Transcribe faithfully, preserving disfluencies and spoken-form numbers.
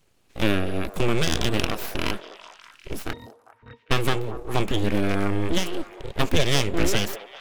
eh, kommer med i deras eh, men vampyr... Ja, vampyr, ja, precis.